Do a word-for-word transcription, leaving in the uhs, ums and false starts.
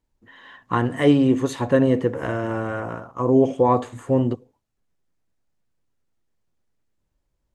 عن اي فسحة تانية تبقى اروح واقعد في فندق.